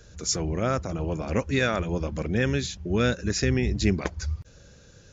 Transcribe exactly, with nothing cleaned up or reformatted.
تصورات، على وضع رؤية، على وضع برنامج، ولسامي جيمبات.